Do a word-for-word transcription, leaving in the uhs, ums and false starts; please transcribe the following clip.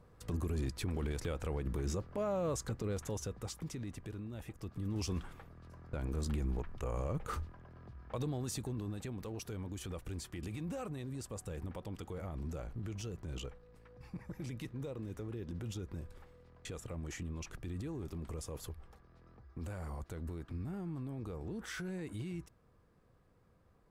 подгрузить, тем более если оторвать боезапас, который остался от тошнителей, теперь нафиг тут не нужен. Так, газген вот так. Подумал на секунду на тему того, что я могу сюда, в принципе, легендарный инвиз поставить, но потом такой, а, ну да, бюджетная же. Легендарная это вряд ли, бюджетная. Сейчас раму еще немножко переделаю этому красавцу. Да, вот так будет намного лучше и...